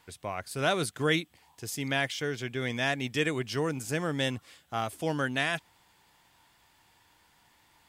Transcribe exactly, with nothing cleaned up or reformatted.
box. So that was great to see Max Scherzer doing that, and he did it with Jordan Zimmermann, uh, former National